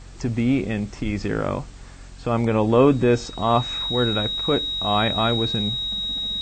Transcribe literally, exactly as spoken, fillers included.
to be in T zero. So I'm going to load this off. Where did I put I? I was in